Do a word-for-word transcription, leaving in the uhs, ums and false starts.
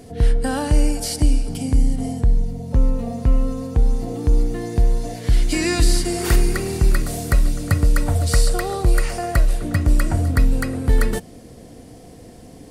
Night sneaking in. You sing a song you have remembered.